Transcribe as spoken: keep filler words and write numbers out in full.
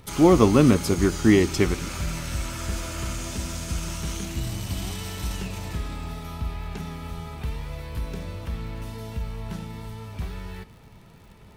Explore the limits of your creativity.